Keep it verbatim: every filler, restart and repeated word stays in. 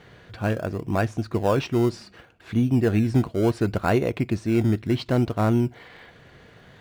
also meistens geräuschlos fliegende, riesengroße Dreiecke gesehen mit Lichtern dran.